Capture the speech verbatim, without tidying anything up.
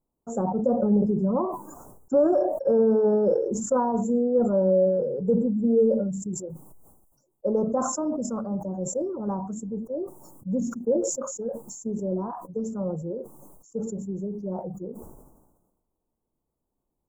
Ça peut être un étudiant peut euh, choisir euh, de publier un sujet. Et les personnes qui sont intéressées ont la possibilité de discuter sur ce sujet-là, d'échanger sur ce sujet qui a été